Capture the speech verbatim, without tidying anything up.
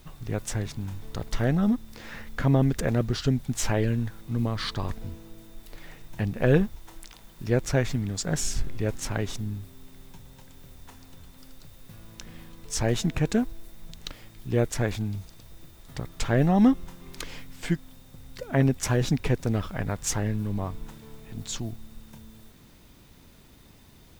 Leerzeichen Dateiname, kann man mit einer bestimmten Zeilennummer starten. N L, Leerzeichen minus S, Leerzeichen Zeichenkette, Leerzeichen Dateiname, fügt eine Zeichenkette nach einer Zeilennummer hinzu.